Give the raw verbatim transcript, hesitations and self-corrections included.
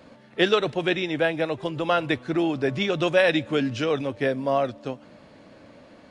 E loro poverini vengano con domande crude: Dio, dov'eri quel giorno che è morto?